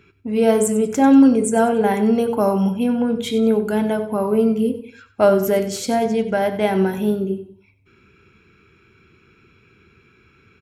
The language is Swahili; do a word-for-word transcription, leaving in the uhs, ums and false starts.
Viazi vitamu ni zao la nne kwa umuhimu nchini Uganda kwa wingi wa uzalishaji baada ya mahindi.